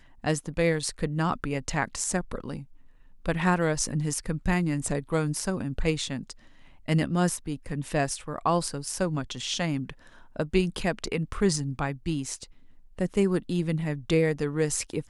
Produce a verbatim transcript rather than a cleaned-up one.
as the bears could not be attacked separately. But Hatteras and his companions had grown so impatient, and it must be confessed were also so much ashamed of being kept in prison by beasts, that they would even have dared the risk if